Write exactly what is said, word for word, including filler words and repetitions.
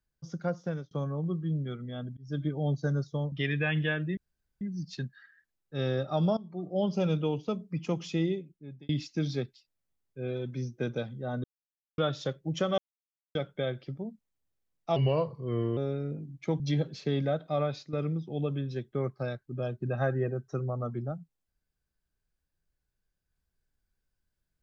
kaç sene sonra olur bilmiyorum. Yani bize bir on sene son geriden geldiğimiz için. Ee, ama bu on senede olsa birçok şeyi e, değiştirecek e, bizde de. Yani uğraşacak, uçan olacak belki bu. Ama e, çok cih- şeyler, araçlarımız olabilecek dört ayaklı belki de her yere tırmanabilen.